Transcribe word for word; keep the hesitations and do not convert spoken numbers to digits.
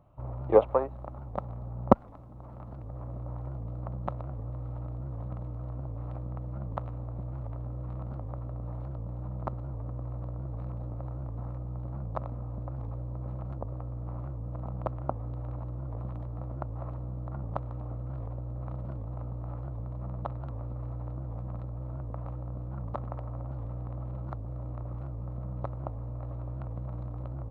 Yes, please.